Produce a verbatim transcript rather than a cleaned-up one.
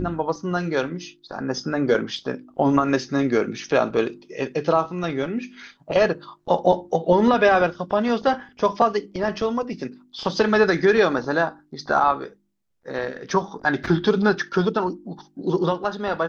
babasından görmüş, işte annesinden görmüş, işte onun annesinden görmüş falan, böyle etrafından görmüş. Eğer o, o, onunla beraber kapanıyorsa, çok fazla inanç olmadığı için sosyal medyada görüyor mesela, işte abi e, çok hani kültürden kültürden uzaklaşmaya